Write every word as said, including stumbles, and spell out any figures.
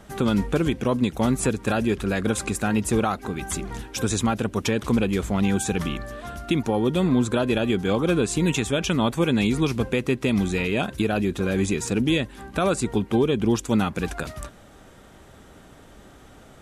prvi probni koncert radiotelegrafske stanice u Rakovici, što se smatra početkom radiofonije u Srbiji. Tim povodom, u zgradi Radio Beograda sinoć je svečano otvorena izložba P T T muzeja i Radio-televizije Srbije, Talasi kulture, društvo napretka.